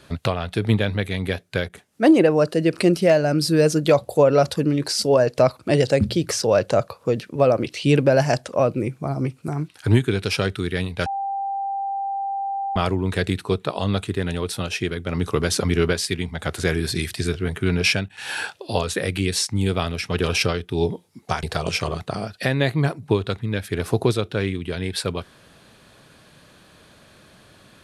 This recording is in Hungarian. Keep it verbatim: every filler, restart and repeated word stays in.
talán több mindent megengedtek. Mennyire volt egyébként jellemző ez a gyakorlat, hogy mondjuk szóltak, egyáltalán kik szóltak, hogy valamit hírbe lehet adni, valamit nem? Hát működött a sajtóirányítás. Árulunk el titkot annak idején a nyolcvanas években, amikor besz- amiről beszélünk, meg hát az előző évtizedben különösen, az egész nyilvános magyar sajtó párnyitálás alatt állt. Ennek voltak mindenféle fokozatai, ugye a Népszabad